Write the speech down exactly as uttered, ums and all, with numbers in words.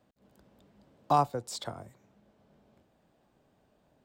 Offitstein.